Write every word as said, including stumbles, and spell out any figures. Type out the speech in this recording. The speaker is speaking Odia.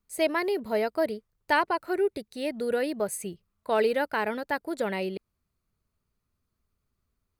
ସେମାନେ ଭୟ କରି ତା ପାଖରୁ ଟିକିଏ ଦୂରଇ ବସି କଳିର କାରଣ ତାକୁ ଜଣାଇଲେ ।